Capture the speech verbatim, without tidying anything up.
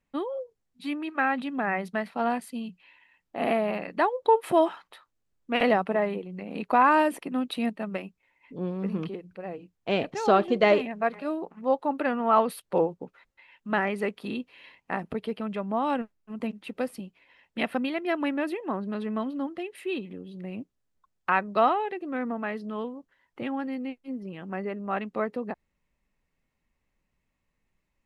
Não de mimar demais, mas falar assim, é, dar um conforto melhor para ele, né? E quase que não tinha também Uhum. brinquedo para ele. É, Até só hoje que não daí. tem, agora que eu vou comprando aos poucos. Mas aqui, ah, porque aqui onde eu moro, não tem, tipo assim, minha família, minha mãe e meus irmãos. Meus irmãos não têm filhos, né? Agora que meu irmão mais novo tem uma nenenzinha, mas ele mora em Portugal.